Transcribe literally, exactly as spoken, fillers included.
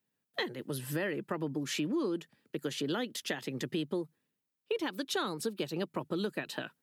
and it was very probable she would, because she liked chatting to people, he'd have the chance of getting a proper look at her.